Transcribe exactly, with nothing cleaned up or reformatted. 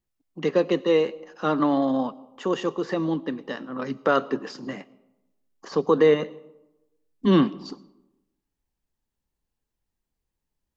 出かけて、あの、朝食専門店みたいなのがいっぱいあってですね、そこで、うん、そ